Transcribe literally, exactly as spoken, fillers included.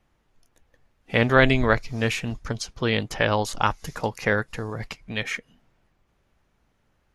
Handwriting recognition principally entails optical character recognition.